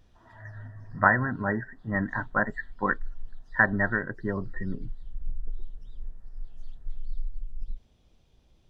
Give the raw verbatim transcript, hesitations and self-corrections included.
Violent life in athletic sports had never appealed to me.